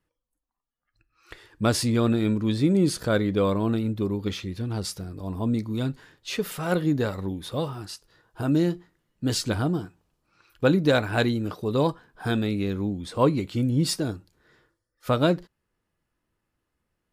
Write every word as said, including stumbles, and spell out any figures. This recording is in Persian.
مسیحیان امروزی نیز خریداران این دروغ شیطان هستند. آنها میگویند چه فرقی در روزها هست، همه مثل همند. ولی در حریم خدا همه روزها یکی نیستند. فقط